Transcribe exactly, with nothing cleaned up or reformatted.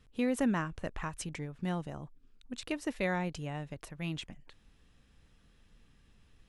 Here is a map that Patsy drew of Millville, which gives a fair idea of its arrangement.